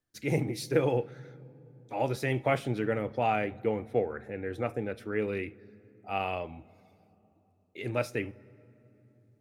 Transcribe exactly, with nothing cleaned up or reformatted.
game, he's still all the same questions are going to apply going forward. And there's nothing that's really, um, unless they